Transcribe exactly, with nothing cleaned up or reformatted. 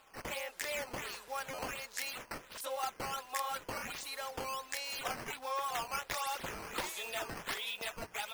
Can't bear me, wanna hear G. So I brought Mars, but she don't want me. But she want all my cars. Cause you never free, never got my